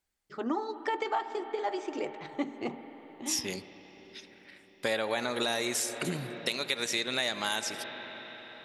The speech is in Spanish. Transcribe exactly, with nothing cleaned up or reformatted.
Dijo, nunca te bajes de la bicicleta. Sí. Pero bueno, Gladys, tengo que recibir una llamada. Si